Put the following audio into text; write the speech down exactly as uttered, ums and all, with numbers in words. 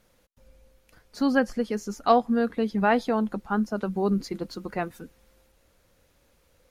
Zusätzlich ist es auch möglich, weiche und gepanzerte Bodenziele zu bekämpfen.